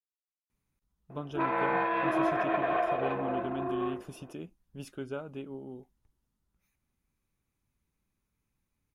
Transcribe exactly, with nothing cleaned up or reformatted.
Banjaluka, une société publique travaillant dans le domaine de l'électricité, Viskoza, D O O.